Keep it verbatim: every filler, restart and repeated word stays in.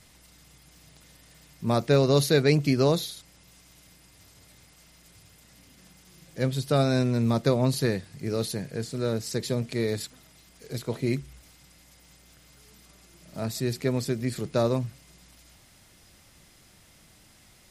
Mateo doce, veintidós. Hemos estado en Mateo once y doce. Es la sección que es, escogí. Así es que hemos disfrutado.